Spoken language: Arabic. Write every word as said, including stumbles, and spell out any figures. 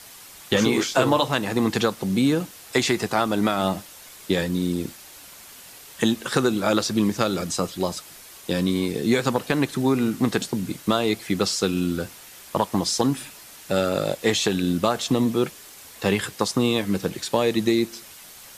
يعني مرة ثانية هذه منتجات طبية، أي شيء تتعامل مع يعني خذ على سبيل المثال العدسات اللاصقة، يعني يعتبر كأنك تقول منتج طبي، ما يكفي بس رقم الصنف، آه، إيش الباتش نمبر، تاريخ التصنيع، مثل expiry date،